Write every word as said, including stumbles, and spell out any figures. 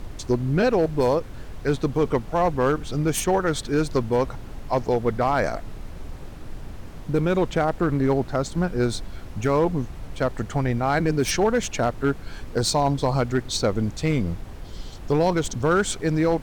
The middle book is the book of Proverbs, and the shortest is the book of Obadiah. The middle chapter in the Old Testament is Job, chapter twenty-nine, and the shortest chapter is Psalms one hundred seventeen. The longest verse in the Old